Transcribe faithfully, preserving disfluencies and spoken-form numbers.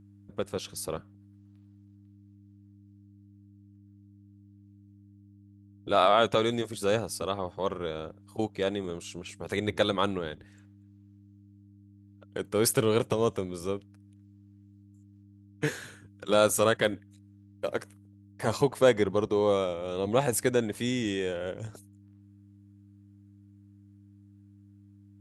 بات فشخ الصراحه. لا عاد تقولين مفيش زيها الصراحه، وحوار آه، اخوك يعني مش مش محتاجين نتكلم عنه يعني. التويستر من غير طماطم بالظبط. لا الصراحه كان أكتر. كاخوك فاجر برضو هو. انا ملاحظ كده ان في